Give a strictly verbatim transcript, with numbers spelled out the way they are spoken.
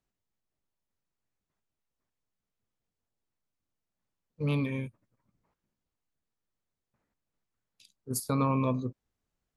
مين ايه؟ كريستيانو رونالدو.